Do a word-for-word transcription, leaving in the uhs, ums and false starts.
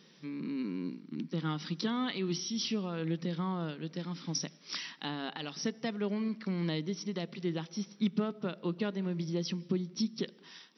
le terrain africain et aussi sur le terrain, le terrain français. Euh, alors cette table ronde qu'on a décidé d'appeler des artistes hip-hop au cœur des mobilisations politiques